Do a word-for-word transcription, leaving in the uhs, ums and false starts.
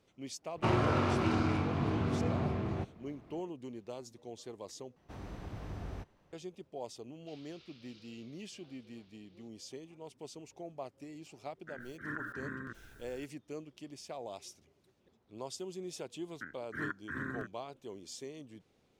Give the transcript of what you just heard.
No estado do estado, no entorno de unidades de conservação, que a gente possa, no momento de, de início de, de, de um incêndio, nós possamos combater isso rapidamente, portanto, é, evitando que ele se alastre. Nós temos iniciativas pra, de, de, de combate ao incêndio.